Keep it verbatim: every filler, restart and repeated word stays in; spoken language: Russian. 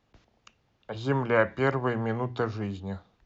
земля первая минута жизни